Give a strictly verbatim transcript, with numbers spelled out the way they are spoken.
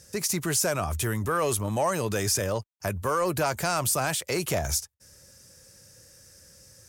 sixty percent off during Burrow's Memorial Day sale at burrow.com slash ACAST.